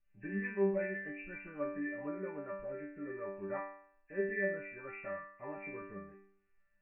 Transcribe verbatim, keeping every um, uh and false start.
Delhi Mumbai expression వంటి అమలులో ఉన్న ప్రాజెక్టులలో కూడా ఏపీఎంఎస్ వ్యవస్థ అమర్చబడుతుంది.